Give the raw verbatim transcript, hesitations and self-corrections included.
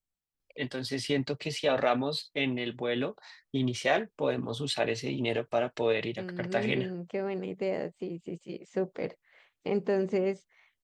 Entonces siento que si ahorramos en el vuelo inicial, podemos usar ese dinero para poder ir a Cartagena. Mm, qué buena idea, sí, sí, sí, súper. Entonces,